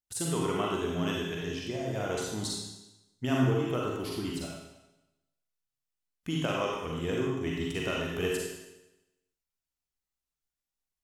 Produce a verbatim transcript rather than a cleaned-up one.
Sunt o grămadă de monede pe teșghea, i-a răspuns: mi-am golit toată pușculița. Pete a luat colierul cu eticheta de preț